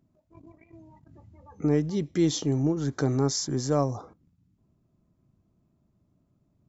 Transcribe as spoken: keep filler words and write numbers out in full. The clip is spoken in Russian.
найди песню музыка нас связала